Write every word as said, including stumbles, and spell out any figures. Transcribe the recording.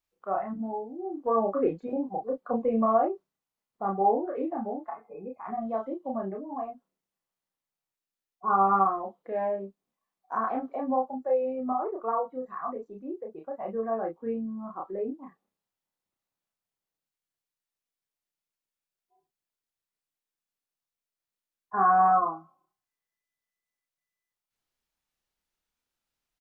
Rồi em muốn vô một cái vị trí, một cái công ty mới và muốn ý là muốn cải thiện cái khả năng giao tiếp của mình đúng không em? À, ok. À, em em vô công ty mới được lâu chưa Thảo để chị biết để chị có thể đưa ra lời khuyên hợp lý nè. À,